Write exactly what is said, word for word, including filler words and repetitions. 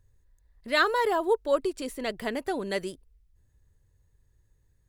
రామారావు పోటీ చేసిన ఘనత ఉన్నది.